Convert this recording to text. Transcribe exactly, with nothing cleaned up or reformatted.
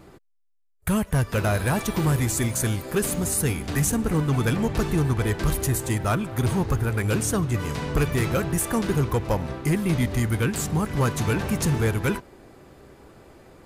കാട്ടാക്കട രാജകുമാരി സിൽക്സിൽ Christmas sale December ഒന്ന് മുതൽ മുപ്പത്തിയൊന്ന് വരെ പർച്ചേസ് ചെയ്താൽ ഗൃഹോപകരണങ്ങൾ സൗജന്യം. പ്രത്യേക ഡിസ്കൗണ്ടുകൾക്കൊപ്പം L E D ടിവികൾ, smart വാച്ചുകൾ, kitchen വെയറുകൾ